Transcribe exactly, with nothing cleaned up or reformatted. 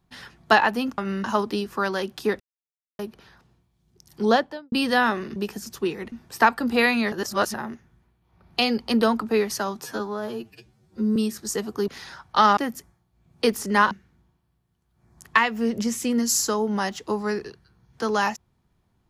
But I think I'm healthy for like your like let them be them because it's weird. Stop comparing your this was them. And and don't compare yourself to like me specifically. Um it's it's not I've just seen this so much over the last